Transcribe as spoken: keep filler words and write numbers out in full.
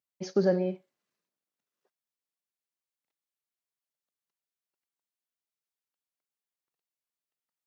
Scusami.